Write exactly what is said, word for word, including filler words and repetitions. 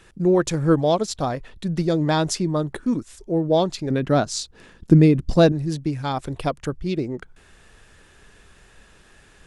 Nor to her modest eye did the young man seem uncouth or wanting in address. The maid pled in his behalf and kept repeating,